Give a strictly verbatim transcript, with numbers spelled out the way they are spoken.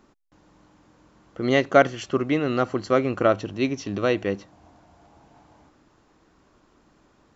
поменять картридж турбины на фольксваген крафтер двигатель два и пять